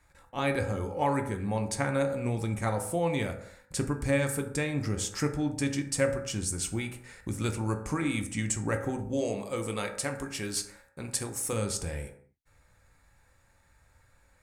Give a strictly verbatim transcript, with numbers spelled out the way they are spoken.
Idaho, Oregon, Montana, and Northern California to prepare for dangerous triple-digit temperatures this week, with little reprieve due to record warm overnight temperatures until Thursday.